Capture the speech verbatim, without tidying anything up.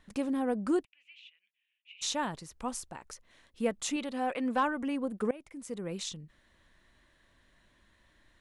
given her a good position, she shared his prospects. He had treated her invariably with great consideration.